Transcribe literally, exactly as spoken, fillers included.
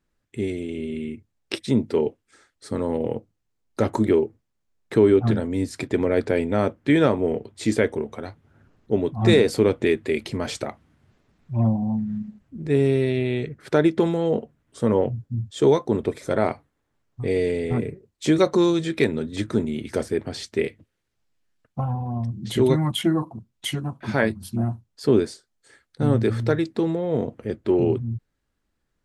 えーきちんと、その、学業、教養っていうのははい。身につけてもらいたいなっていうのはもう小さい頃から思っはい。て育ててきました。あーうんで、二人とも、その、うん小学校の時から、はい。えー中学受験の塾に行かせまして、ああ、自小学、分は中学、中学校はい、なんですね。そうです。なので、二うん人とも、えっと、うん